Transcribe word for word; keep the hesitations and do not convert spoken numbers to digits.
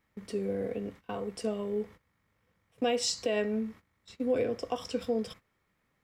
deur, een auto. Of mijn stem. Misschien hoor je wat de achtergrond.